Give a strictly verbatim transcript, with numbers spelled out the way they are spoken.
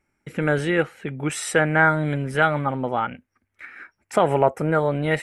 I tmaziɣt deg wussan-a imenza n Remḍan, d tablaḍt-nniḍen i